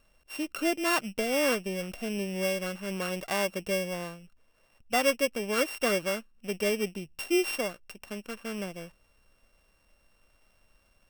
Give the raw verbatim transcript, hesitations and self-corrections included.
She could not bear the impending weight on her mind all the day long. Better get the worst over. The day would be too short to comfort her mother.